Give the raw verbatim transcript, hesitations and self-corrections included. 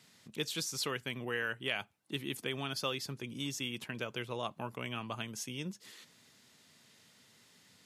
It's just the sort of thing where, yeah, if, if they want to sell you something easy, it turns out there's a lot more going on behind the scenes.